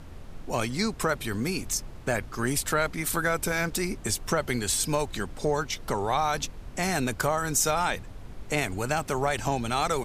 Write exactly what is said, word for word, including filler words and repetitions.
While you prep your meats, that grease trap you forgot to empty is prepping to smoke your porch, garage, and the car inside. And without the right home and auto